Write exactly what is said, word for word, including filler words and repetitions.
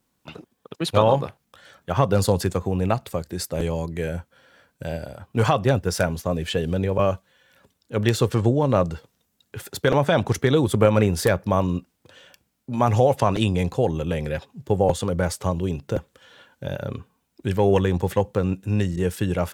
Det blir spännande. Ja, jag hade en sån situation i natt faktiskt där jag... Eh, nu hade jag inte sämstan i och för sig, men jag var... Jag blev så förvånad. Spelar man femkortsspel så börjar man inse att man... Man har fan ingen koll längre på vad som är bäst hand och inte. Eh, vi var all in på floppen nio fyra